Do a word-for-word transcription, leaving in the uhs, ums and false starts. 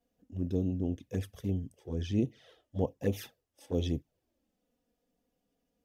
nous donne donc f' fois g moins f fois g.